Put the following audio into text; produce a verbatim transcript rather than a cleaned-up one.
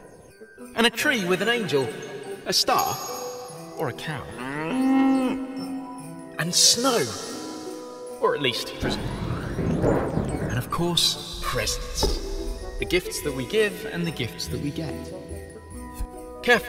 And a tree with an angel, a star, or a cow. And snow, or at least prison. And of course, presents. The gifts that we give and the gifts that we get. Careful.